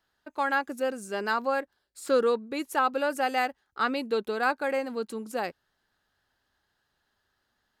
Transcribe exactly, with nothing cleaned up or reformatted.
कोणाक जर जनावर, सोरोप बी चाबलो जाल्यार आमी दोतोरा कडेन वचूंक जाय.